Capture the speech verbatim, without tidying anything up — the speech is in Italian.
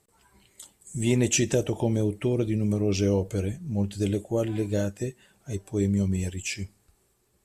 Viene citato come autore di numerose opere, molte delle quali legate ai poemi omerici.